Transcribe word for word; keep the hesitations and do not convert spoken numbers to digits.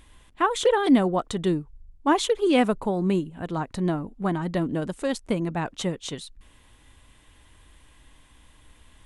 How should I know what to do? Why should he ever call me, I'd like to know, when I don't know the first thing about churches?